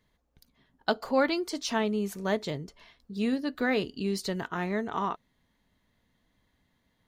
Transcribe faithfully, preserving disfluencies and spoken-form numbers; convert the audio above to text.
According to Chinese legend, Yu the Great used an iron ox.